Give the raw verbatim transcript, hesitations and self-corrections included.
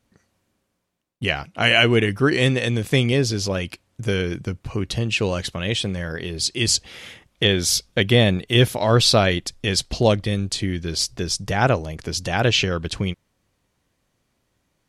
Yeah, I, I would agree. And and the thing is, is like the the potential explanation there is is is again, if our site is plugged into this this data link, this data share between